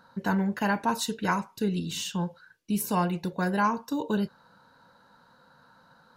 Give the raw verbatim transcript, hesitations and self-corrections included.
presentano un carapace piatto e liscio, di solito quadrato o rettangolare.